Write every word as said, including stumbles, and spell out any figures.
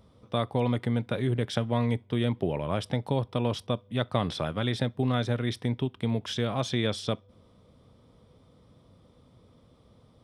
kolmekymmentäyhdeksän vangittujen puolalaisten kohtalosta ja kansainvälisen Punaisen Ristin tutkimuksia asiassa